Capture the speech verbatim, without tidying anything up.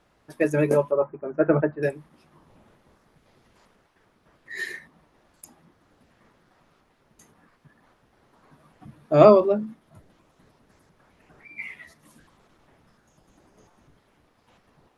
فيها الزمالك جاب ابطال افريقيا من ساعتها ما خدش تاني. اه والله.